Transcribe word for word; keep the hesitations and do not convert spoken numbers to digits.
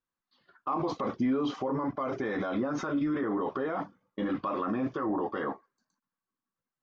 Ambos partidos forman parte de la Alianza Libre Europea en el Parlamento Europeo.